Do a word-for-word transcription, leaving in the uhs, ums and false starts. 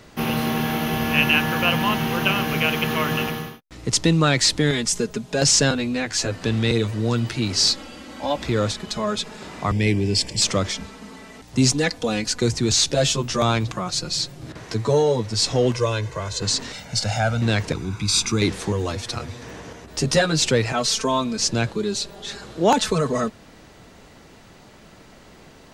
And after about a month, we're done. We got a guitar neck. It's been my experience that the best sounding necks have been made of one piece. All P R S guitars are made with this construction. These neck blanks go through a special drying process. The goal of this whole drying process is to have a neck that will be straight for a lifetime. To demonstrate how strong this neckwood is, watch one of our